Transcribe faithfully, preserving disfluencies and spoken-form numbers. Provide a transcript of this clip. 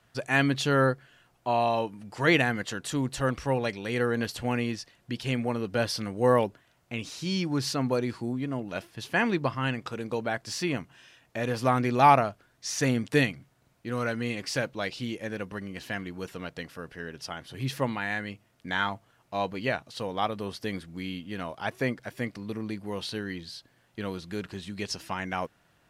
was an amateur, uh, great amateur too, turned pro like later in his twenties, became one of the best in the world. And he was somebody who, you know, left his family behind and couldn't go back to see him. Erislandy Lara, same thing. You know what I mean? Except, like, he ended up bringing his family with him, I think, for a period of time. So he's from Miami now. Uh, but, yeah, so a lot of those things we, you know, I think I think the Little League World Series, you know, is good because you get to find out